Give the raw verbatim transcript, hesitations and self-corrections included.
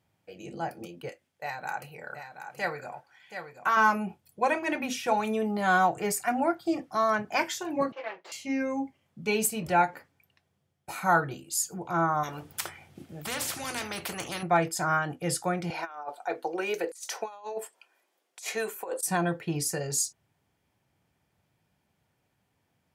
Let me get that out of here. That out of there here. we go. There we go. Um, what I'm going to be showing you now is I'm working on, actually I'm working on two Daisy Duck parties. Um, this one I'm making the invites on is going to have, I believe it's twelve two-foot centerpieces.